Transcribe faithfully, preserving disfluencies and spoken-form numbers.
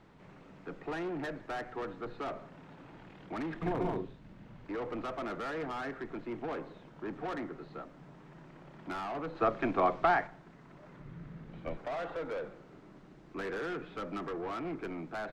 The plane heads back towards the sub. When he's close, he opens up on a very high-frequency voice, reporting to the sub. Now the sub can talk back. So far, so good. Later, sub number one can pass